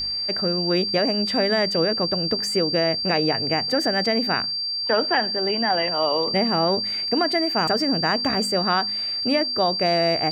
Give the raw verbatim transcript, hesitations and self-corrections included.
佢會有興趣咧做一個棟篤笑嘅藝人嘅。早晨啊 Jennifer。早晨 Selena 你好。你好。咁啊 Jennifer，首先同大家介紹下呢一個嘅誒